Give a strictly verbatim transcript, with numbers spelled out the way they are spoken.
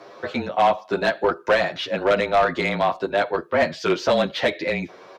working off the network branch and running our game off the network branch. So if someone checked any